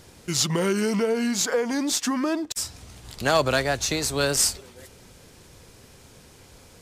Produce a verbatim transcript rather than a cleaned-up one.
Is mayonnaise an instrument? No, but I got Cheese Whiz.